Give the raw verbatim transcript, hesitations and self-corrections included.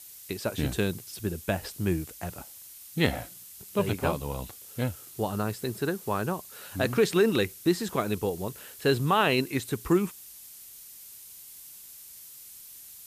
it's actually yeah. turned to be the best move ever. Yeah, lovely part of the world. Yeah. What a nice thing to do. Why not? Mm-hmm. Uh, Chris Lindley, this is quite an important one, says, mine is to prove